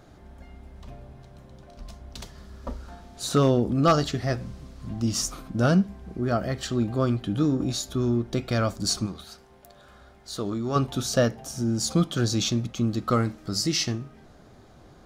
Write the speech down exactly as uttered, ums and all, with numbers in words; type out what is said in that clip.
So now that you have this done, we are actually going to do is to take care of the smooth. So we want to set the smooth transition between the current position